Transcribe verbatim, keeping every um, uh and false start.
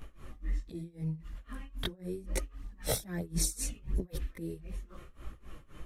Un. Dweud llais wedi